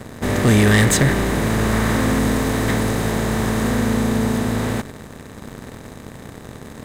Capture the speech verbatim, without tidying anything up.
Will you answer?